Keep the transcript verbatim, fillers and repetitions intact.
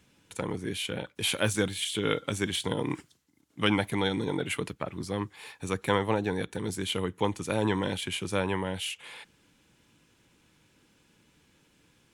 értelmezése, és ezért is, ezért is nagyon, vagy nekem nagyon-nagyon erős volt a párhuzam ezekkel, mert van egy olyan értelmezése, hogy pont az elnyomás és az elnyomás